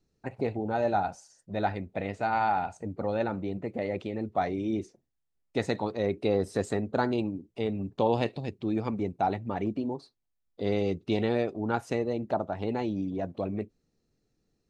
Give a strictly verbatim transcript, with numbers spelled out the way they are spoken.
que es una de las, de las empresas en pro del ambiente que hay aquí en el país, que se, co- eh, que se centran en, en todos estos estudios ambientales marítimos. Eh, tiene una sede en Cartagena y actualmente